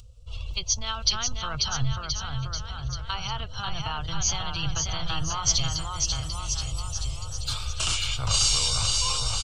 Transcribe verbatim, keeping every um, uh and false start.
It's now time for a pun. I had a pun about insanity, but then I lost it. Shut up, Willa.